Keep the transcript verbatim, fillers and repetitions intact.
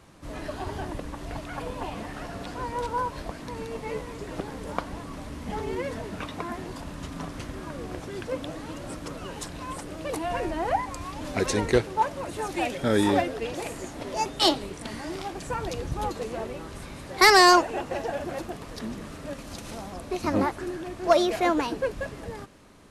Hi Tinker. How are you? Hello. Let's have a look. What are you filming?